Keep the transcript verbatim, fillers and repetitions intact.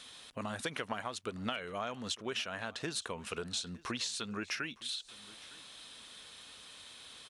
When I think of my husband now, I almost wish I had his confidence in priests and retreats.